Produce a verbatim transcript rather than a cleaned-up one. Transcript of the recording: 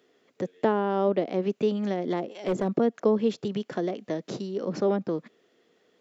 the tile the everything like like example go H_D_B collect the key also want to